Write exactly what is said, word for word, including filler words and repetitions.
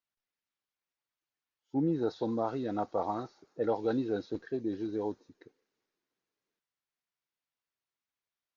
Soumise à son mari en apparence, elle organise en secret des jeux érotiques.